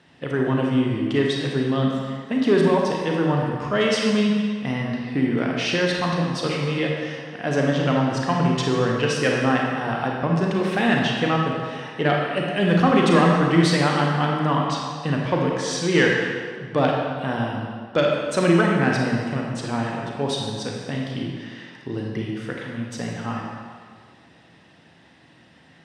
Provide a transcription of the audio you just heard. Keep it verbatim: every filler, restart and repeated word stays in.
Every one of you who gives every month. Thank you as well to everyone who prays for me and who uh, shares content on social media. As I mentioned, I'm on this comedy tour, and just the other night, uh, I bumped into a fan. She came up and, you know, in the comedy tour I'm producing, I'm, I'm not in a public sphere, but um, but somebody recognized me and they came up and said hi, and it was awesome. And so thank you, Lindy, for coming and saying hi.